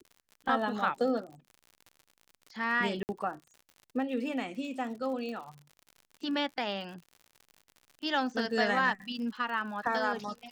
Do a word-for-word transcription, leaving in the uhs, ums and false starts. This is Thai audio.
ชอบ ภูเขา Paramount เหรอ? ใชเดี๋ยว่ ดูก่อน มันอยู่ที่ไหน ที่ Jungle นี้เหรอ? ที่แม่แตง พี่ลองเซมัินร์ชไปวคืออะไร่า ะ? Bin Paramotor ที่ Paramount แม่